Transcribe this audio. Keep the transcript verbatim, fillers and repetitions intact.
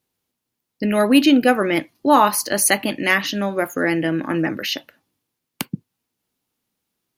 The Norwegian government lost a second national referendum on membership.